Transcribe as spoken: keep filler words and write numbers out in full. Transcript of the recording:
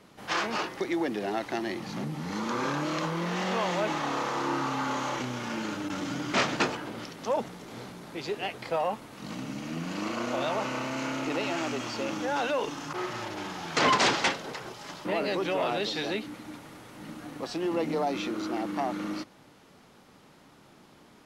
Put your window down, I can't hear you, son. Oh, is it that car? Well, you think I didn't see him? Yeah, look. He ain't going to drive this, is he? What's the new regulations now, parking?